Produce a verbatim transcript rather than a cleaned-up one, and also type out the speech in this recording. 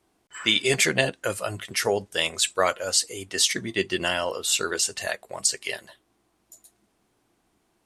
The Internet of Uncontrolled Things brought us a distributed denial of service attack once again.